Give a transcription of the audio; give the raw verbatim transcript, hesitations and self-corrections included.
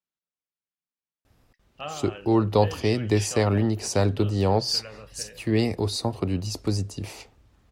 Ce hall d'entrée dessert l'unique salle d'audience située au centre du dispositif.